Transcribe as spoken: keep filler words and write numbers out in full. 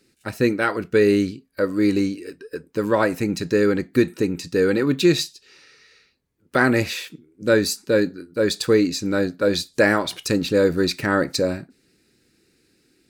I think that would be a really the right thing to do and a good thing to do, and it would just banish those those, those tweets and those those doubts potentially over his character.